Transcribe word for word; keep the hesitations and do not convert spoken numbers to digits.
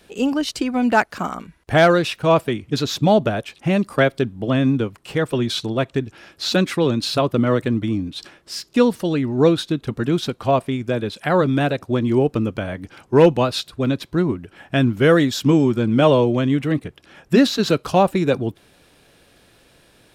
English tea room dot com. Parish Coffee is a small batch, handcrafted blend of carefully selected Central and South American beans, skillfully roasted to produce a coffee that is aromatic when you open the bag, robust when it's brewed, and very smooth and mellow when you drink it. This is a coffee that will